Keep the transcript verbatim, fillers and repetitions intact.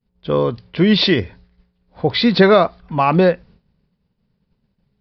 저 주희씨, 혹시 제가 마음에